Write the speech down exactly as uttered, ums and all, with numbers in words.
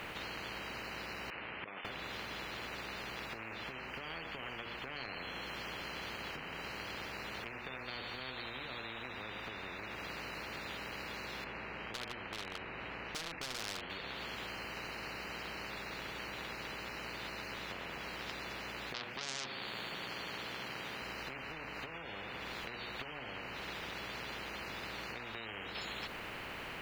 try to understand internationally or universally what is the central idea. Such as if you throw a stone in the